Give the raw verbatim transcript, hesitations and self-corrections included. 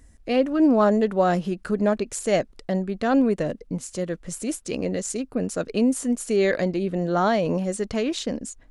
Edwin wondered why he could not accept and be done with it, instead of persisting in a sequence of insincere and even lying hesitations.